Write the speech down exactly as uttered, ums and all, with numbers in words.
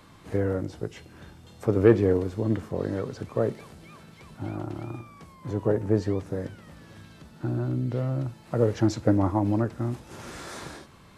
appearance, which for the video was wonderful. You know, it was a great, uh, it was a great visual thing. And uh, I got a chance to play my harmonica.